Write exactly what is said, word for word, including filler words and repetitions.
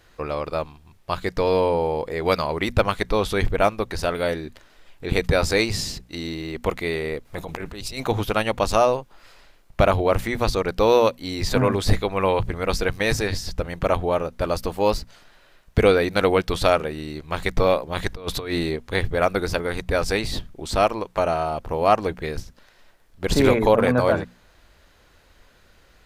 Pero la verdad, más que todo, eh, bueno, ahorita más que todo estoy esperando que salga el, el G T A seis y porque me compré el Play cinco justo el año pasado para jugar FIFA sobre todo y solo lo Mm. usé como los primeros tres meses también para jugar The Last of Us, pero de ahí no lo he vuelto a usar y más que todo, más que todo estoy pues esperando que salga el G T A seis, usarlo para probarlo y pues ver si lo Sí, corre, también ¿no? El, acá.